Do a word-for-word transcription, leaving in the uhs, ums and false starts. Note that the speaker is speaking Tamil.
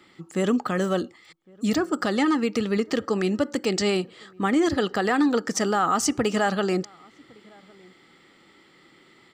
வெறும் கழுவல். இரவு கல்யாண வீட்டில் விழித்திருக்கும் இன்பத்துக்கென்றே மனிதர்கள் கல்யாணங்களுக்கு செல்ல ஆசைப்படுகிறார்கள் என்று